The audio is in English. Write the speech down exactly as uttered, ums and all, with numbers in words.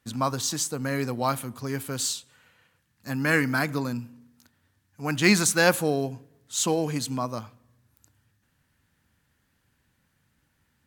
his mother's sister, Mary, the wife of Cleophas, and Mary Magdalene. And when Jesus therefore saw his mother